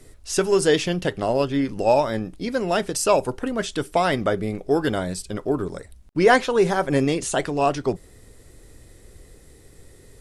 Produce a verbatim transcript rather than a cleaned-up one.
Civilization, technology, law, and even life itself are pretty much defined by being organized and orderly. We actually have an innate psychological